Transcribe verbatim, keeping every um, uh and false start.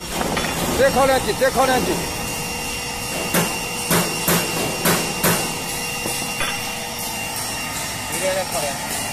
再靠两级，再靠两级。这边再靠两级。